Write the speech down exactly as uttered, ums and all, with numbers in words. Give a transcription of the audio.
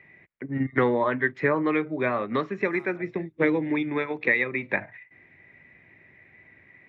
No, Undertale no lo he jugado. No sé si ahorita has visto un juego muy nuevo que hay ahorita.